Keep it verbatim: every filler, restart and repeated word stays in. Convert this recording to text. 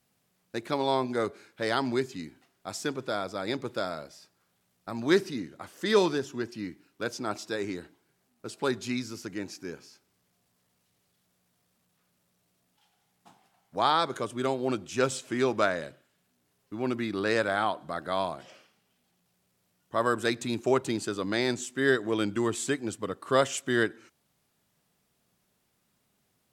They come along and go, hey, I'm with you. I sympathize. I empathize. I'm with you. I feel this with you. Let's not stay here. Let's play Jesus against this. Why? Because we don't want to just feel bad. We want to be led out by God. Proverbs eighteen fourteen says, a man's spirit will endure sickness, but a crushed spirit